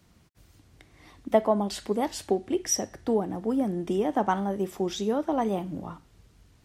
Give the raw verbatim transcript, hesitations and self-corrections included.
De com els poders públics actuen avui en dia davant la difusió de la llengua.